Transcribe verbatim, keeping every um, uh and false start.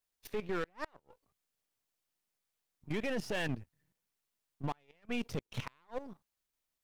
figure it out. You're going to send Miami to Cal?